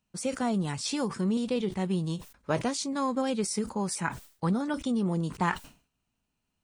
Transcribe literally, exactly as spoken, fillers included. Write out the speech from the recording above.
世界に足を踏み入れるたびに、私の覚える崇高さ、おののきにも似た。